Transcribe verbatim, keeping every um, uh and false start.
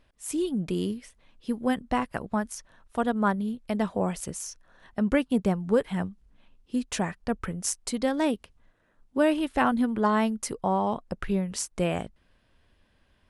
Seeing this, he went back at once for the money and the horses, and bringing them with him, he tracked the prince to the lake, where he found him lying to all appearance dead.